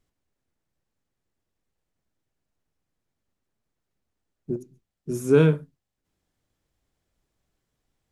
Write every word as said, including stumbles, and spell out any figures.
ازاي؟